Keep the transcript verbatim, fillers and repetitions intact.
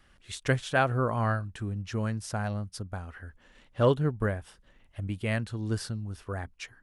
She stretched out her arm to enjoin silence about her, held her breath, and began to listen with rapture.